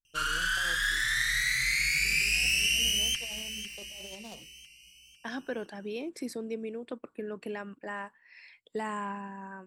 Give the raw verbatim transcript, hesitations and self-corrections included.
podría estar así. Y diez minutos es total razonable. Ah, pero está bien, si son diez minutos, porque en lo que la, la, la,